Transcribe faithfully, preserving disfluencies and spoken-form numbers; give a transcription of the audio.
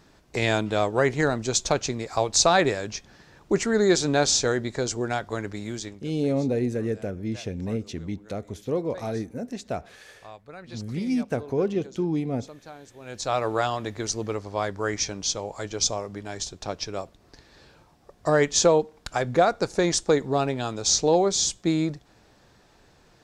And uh, right here I'm just touching the outside edge, which really isn't necessary because we're not going to be using. I onda iza ljeta više neće biti tako strogo, ali znate šta? Vi također tu imate. Sometimes when it's out around it gives a little bit of a vibration, so I just thought it would be nice to touch it up. All right, so I've got the faceplate running on the slowest speed